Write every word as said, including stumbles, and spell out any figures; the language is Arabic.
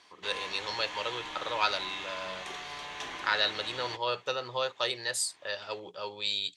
يعني إن هم يتمردوا ويتحرّروا على ال على المدينة، وإن هو ابتدى إن هو يقيّم ناس آآ أو أو ي